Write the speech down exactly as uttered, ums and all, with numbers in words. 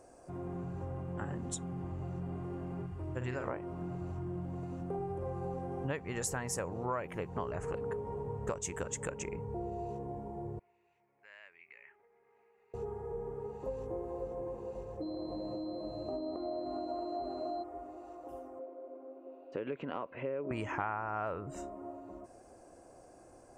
And did I do that right? Nope, you're just standing still. Right click, not left click. Got you, got you, got you. There we go. So looking up here, we have